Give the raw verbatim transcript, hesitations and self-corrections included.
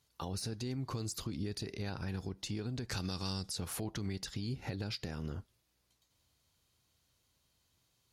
Außerdem konstruierte er eine rotierende Kamera zur Fotometrie heller Sterne.